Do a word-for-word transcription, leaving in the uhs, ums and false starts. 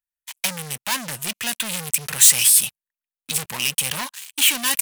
έμεινε πάντα δίπλα του για να την προσέχει. Για πολύ καιρό είχε μάθει